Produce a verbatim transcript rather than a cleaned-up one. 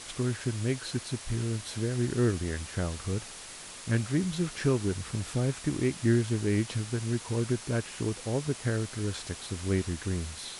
distortion makes its appearance very early in childhood, and dreams of children from five to eight years of age have been recorded that showed all the characteristics of later dreams.